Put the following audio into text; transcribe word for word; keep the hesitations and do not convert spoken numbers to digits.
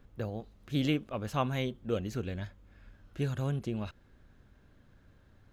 เดี๋ยวพี่รีบเอาไปซ่อมให้ด่วนที่สุดเลยนะพี่ขอโทษจริงว่ะ